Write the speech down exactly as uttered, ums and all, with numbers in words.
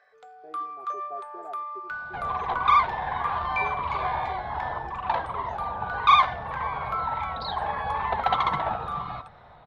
خیلی متشکرم که